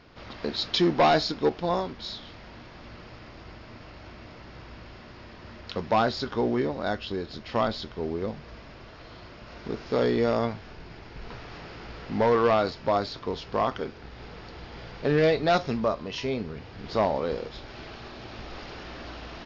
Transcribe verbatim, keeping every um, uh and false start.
It's two bicycle pumps. A bicycle wheel. Actually, it's a tricycle wheel with a uh, motorized bicycle sprocket. And it ain't nothing but machinery. That's all it is.